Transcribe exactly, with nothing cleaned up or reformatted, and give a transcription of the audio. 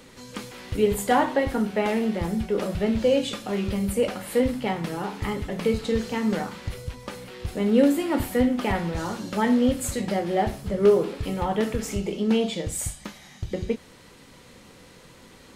We'll start by comparing them to a vintage, or you can say a film camera, and a digital camera. When using a film camera, one needs to develop the roll in order to see the images. The